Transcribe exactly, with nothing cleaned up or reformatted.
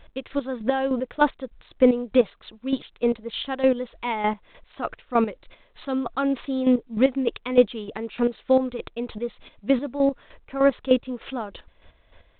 It was as though the clustered spinning discs reached into the shadowless air, sucked from it some unseen rhythmic energy and transformed it into this visible, coruscating flood.